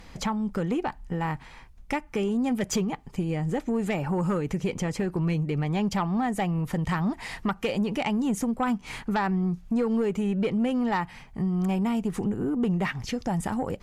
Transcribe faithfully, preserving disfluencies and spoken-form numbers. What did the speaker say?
Trong clip ạ, là các cái nhân vật chính thì rất vui vẻ hồ hởi thực hiện trò chơi của mình để mà nhanh chóng giành phần thắng, mặc kệ những cái ánh nhìn xung quanh. Và nhiều người thì biện minh là ngày nay thì phụ nữ bình đẳng trước toàn xã hội.